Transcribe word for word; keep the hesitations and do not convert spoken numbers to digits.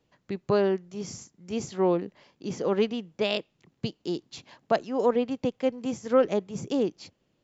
people this this role is already that big age but you already taken this role at this age